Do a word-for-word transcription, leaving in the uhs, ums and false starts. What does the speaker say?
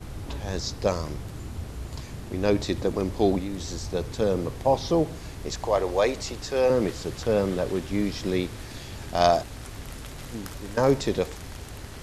has done. We noted that when Paul uses the term apostle, it's quite a weighty term. It's a term that would usually uh, denoted a